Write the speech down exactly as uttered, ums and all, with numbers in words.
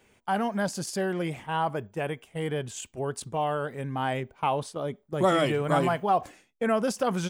I don't necessarily have a dedicated sports bar in my house like like right, you do. And right. I'm like, well, you know, this stuff is